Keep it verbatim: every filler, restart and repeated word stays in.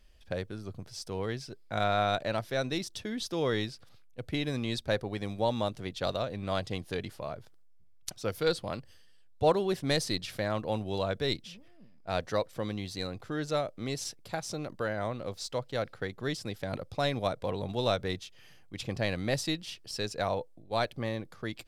papers looking for stories, uh, and I found these two stories appeared in the newspaper within one month of each other in nineteen thirty-five. So first one, bottle with message found on Wooleye Beach. Uh, dropped from a New Zealand cruiser. Miss Casson Brown of Stockyard Creek recently found a plain white bottle on Wooleye Beach which contained a message. Says our Whiteman Creek